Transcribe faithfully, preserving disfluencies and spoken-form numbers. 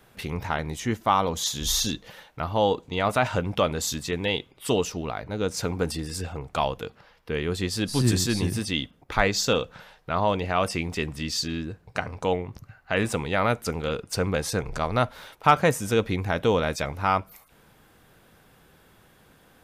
平台，你去 follow 时事，然后你要在很短的时间内做出来，那个成本其实是很高的。对，尤其是不只是你自己拍摄，然后你还要请剪辑师赶工，还是怎么样，那整个成本是很高。那 Podcast 这个平台对我来讲，它